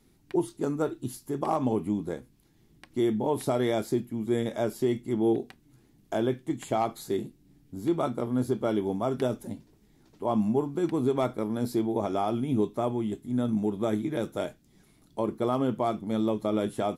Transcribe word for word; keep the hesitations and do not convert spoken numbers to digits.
उसके अंदर इज्तिमा मौजूद है कि बहुत सारे ऐसे चूजे ऐसे कि वो इलेक्ट्रिक शॉक से ज़िबा करने से पहले वो मर जाते हैं। तो अब मुर्दे को ज़िबा करने से वो हलाल नहीं होता, वो यकीनन मुर्दा ही रहता है। और कलाम पाक में अल्लाह ताला इरशाद